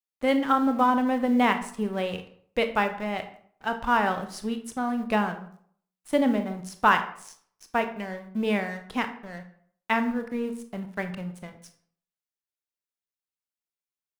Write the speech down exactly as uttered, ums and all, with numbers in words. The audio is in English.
Then on the bottom of the nest he laid, bit by bit, a pile of sweet-smelling gum, cinnamon and spice, spikenard, myrrh, camphor, ambergris, and frankincense.